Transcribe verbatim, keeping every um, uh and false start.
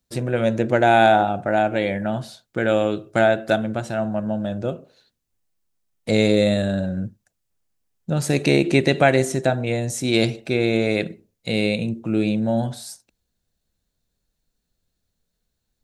simplemente para, para reírnos, pero para también pasar un buen momento. Eh, no sé, ¿qué, qué te parece también si es que eh, incluimos